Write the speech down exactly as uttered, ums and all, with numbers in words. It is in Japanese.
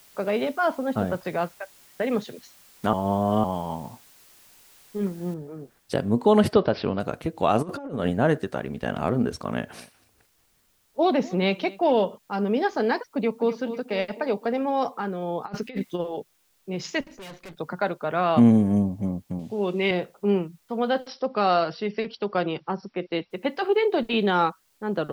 かがいれば、その人たちが預かったりもします。はい、ああ。うんうんうん。じゃあ、向こうの人たちもなんか結構預かるのに慣れてたりみたいなのあるんですかね。そうですね。結構、あの、皆さん長く旅行するときは、やっぱりお金も、あの、預けると、ね、施設に預けるとかかるかうら、んうんうんうん。こうね、うん、友達とか親戚とかに預けてって、ペットフレンドリーな、なんだろ